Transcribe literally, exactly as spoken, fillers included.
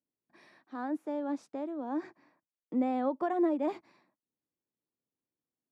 反省はしてるわ。ねえ、怒らないで。